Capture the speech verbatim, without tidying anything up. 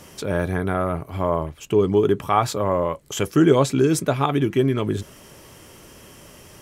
at han har, har stået imod det pres, og selvfølgelig også ledelsen, der har vi det jo igen, når vi